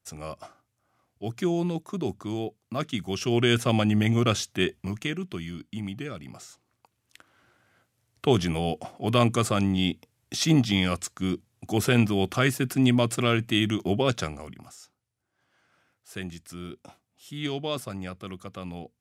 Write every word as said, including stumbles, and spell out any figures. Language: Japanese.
ですが、お経の功徳を亡きご奨励様に巡らして向けるという意味であります。当時のお檀家さんに信心厚くご先祖を大切に祀られているおばあちゃんがおります。先日ひいおばあさんにあたる方の